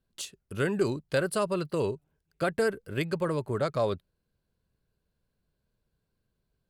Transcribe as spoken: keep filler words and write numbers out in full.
చ్ రెండు తెరచాపలతో కటర్ రిగ్ పొడవు కూడా కావచ్చు.